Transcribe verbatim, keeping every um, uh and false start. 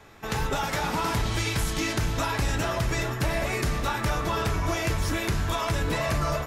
Like a heartbeat skip, like an open page, like a one-way trip on an arrow.